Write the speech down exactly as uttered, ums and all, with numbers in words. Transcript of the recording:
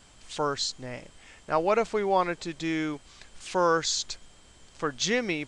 first name. Now what if we wanted to do first for Jimmy